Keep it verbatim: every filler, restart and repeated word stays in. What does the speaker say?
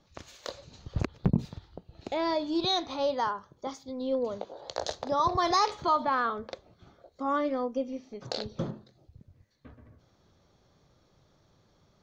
Uh, you didn't pay that. That's the new one. No, my legs fall down. Fine, I'll give you fifty.